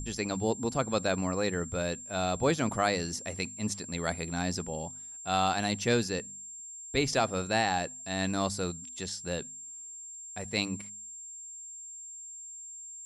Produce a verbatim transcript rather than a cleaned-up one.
interesting. We'll we'll talk about that more later. But uh, Boys Don't Cry is, I think, instantly recognizable, uh, and I chose it based off of that, and also just that I think